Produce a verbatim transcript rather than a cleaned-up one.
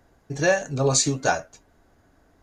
Centre de la ciutat.